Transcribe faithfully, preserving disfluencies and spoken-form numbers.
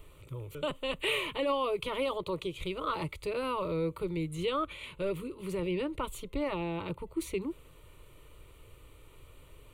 Non, en fait. Alors, carrière en tant qu'écrivain, acteur, euh, comédien, euh, vous, vous avez même participé à, à Coucou, c'est nous ?